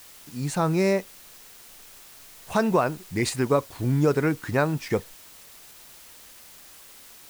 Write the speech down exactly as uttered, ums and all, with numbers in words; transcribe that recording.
이상의 환관 내시들과 궁녀들을 그냥 죽였